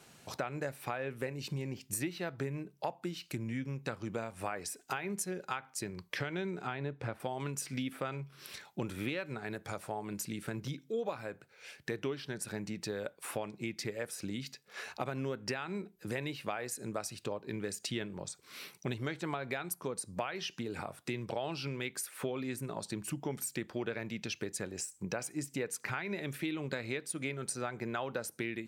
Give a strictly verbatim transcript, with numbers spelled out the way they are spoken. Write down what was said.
Auch dann der Fall, wenn ich mir nicht sicher bin, ob ich genügend darüber weiß. Einzelaktien können eine Performance liefern und werden eine Performance liefern, die oberhalb der Durchschnittsrendite von E T Fs liegt, aber nur dann, wenn ich weiß, in was ich dort investieren muss. Und ich möchte mal ganz kurz beispielhaft den Branchenmix vorlesen aus dem Zukunftsdepot der Renditespezialisten. Das ist jetzt keine Empfehlung, daherzugehen und zu sagen, genau das bilde